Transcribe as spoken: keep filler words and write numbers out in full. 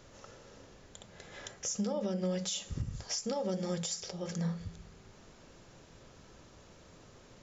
Снова ночь, снова ночь словно.